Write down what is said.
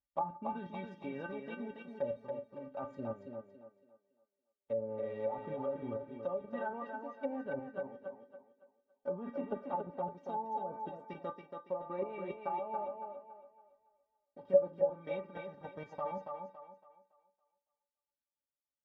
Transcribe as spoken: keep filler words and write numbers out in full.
Partidos de esquerda não tem muito sucesso, assim, assim, assim, é, aqui no Brasil. Então eles viraram uma esquerda, então. Eu vi que tem tanta corrupção, é por isso que tem tanto problema e tal. O que é o movimento, né, de compensão.